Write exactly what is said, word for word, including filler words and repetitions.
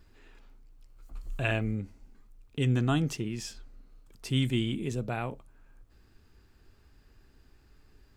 Um, in the nineties, T V is about